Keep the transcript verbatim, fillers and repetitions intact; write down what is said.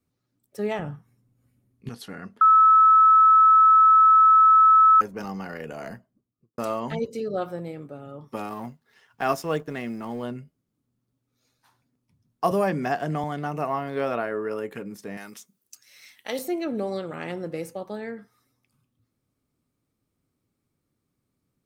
So yeah. That's fair. It's been on my radar. Bo. I do love the name Bo. Bo. I also like the name Nolan. Although I met a Nolan not that long ago that I really couldn't stand. I just think of Nolan Ryan, the baseball player.